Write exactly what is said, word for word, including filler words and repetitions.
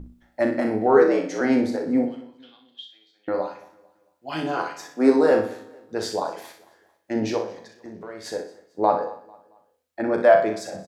and, and worthy dreams that you want to accomplish things in your life. Why not? We live this life. Enjoy it. Embrace it. Love it. And with that being said,